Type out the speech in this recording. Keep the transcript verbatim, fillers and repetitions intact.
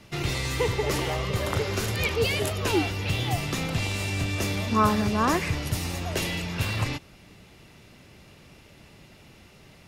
Mağaralar.